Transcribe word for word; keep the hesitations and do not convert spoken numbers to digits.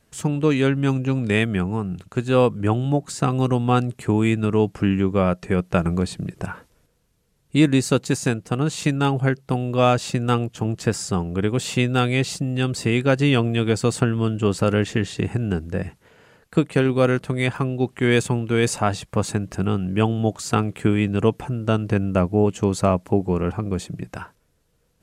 성도 열 명 중 네 명은 그저 명목상으로만 교인으로 분류가 되었다는 것입니다. 이 리서치 센터는 신앙활동과 신앙 정체성 그리고 신앙의 신념 세 가지 영역에서 설문조사를 실시했는데 그 결과를 통해 한국교회 성도의 사십 퍼센트는 명목상 교인으로 판단된다고 조사 보고를 한 것입니다.